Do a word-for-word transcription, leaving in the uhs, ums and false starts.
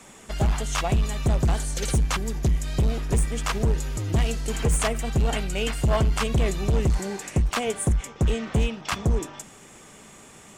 Verdammtes Schwein, Alter, was willst du tun? Du bist nicht cool, nein, du bist einfach nur ein Mate von King K. Rool. Du fällst in den Pool.